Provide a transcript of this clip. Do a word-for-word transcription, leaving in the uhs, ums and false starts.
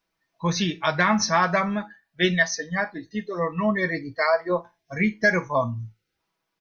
Così ad Hans Adam venne assegnato il titolo non ereditario "Ritter von".